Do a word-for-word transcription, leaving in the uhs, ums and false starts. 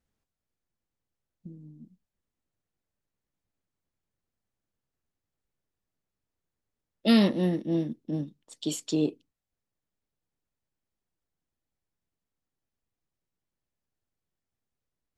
うん。うんうんうんうん。好き好き。